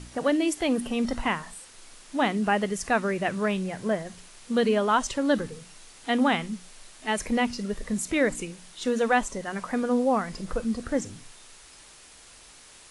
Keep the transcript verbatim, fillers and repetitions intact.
that when these things came to pass, when, by the discovery that Vrain yet lived, Lydia lost her liberty, and when, as connected with the conspiracy, she was arrested on a criminal warrant and put into prison,